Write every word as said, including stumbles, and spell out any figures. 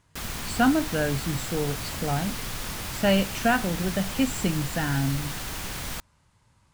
Some of those who saw its flight say it travelled with a hissing sound.